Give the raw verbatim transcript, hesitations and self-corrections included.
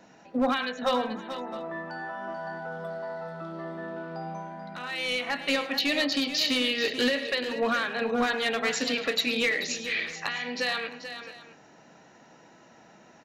Wuhan is home. I had the opportunity to live in Wuhan and Wuhan University for two years, and um,